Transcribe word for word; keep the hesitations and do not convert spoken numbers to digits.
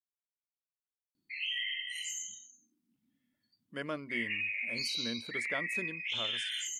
Wenn man den einzelnen für das Ganze nimmt, Pars,